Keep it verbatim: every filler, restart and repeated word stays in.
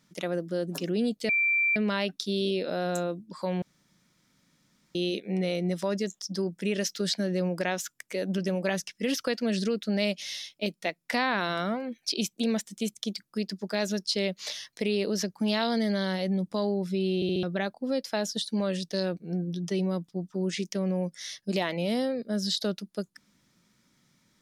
трябва да бъдат героините майки, хомо и не, не водят до прирастуш на демографска, до демографски прираст, което между другото не е така. Има статистики, които показват, че при узаконяване на еднополови бракове това също може да, да има положително влияние, защото пък